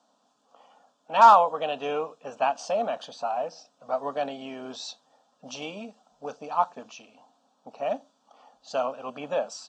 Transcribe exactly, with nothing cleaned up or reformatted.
Now what we're going to do is that same exercise, but we're going to use G with the octave G. Okay? So it'll be this.